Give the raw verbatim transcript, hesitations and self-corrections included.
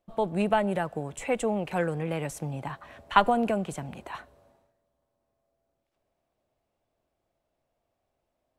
법 위반이라고 최종 결론을 내렸습니다. 박원경 기자입니다.